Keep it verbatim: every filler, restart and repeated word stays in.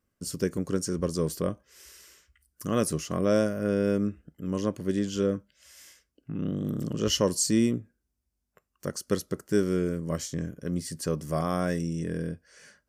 Więc tutaj konkurencja jest bardzo ostra. Ale cóż, ale yy, można powiedzieć, że, yy, że shortsy tak z perspektywy właśnie emisji C O dwa i yy,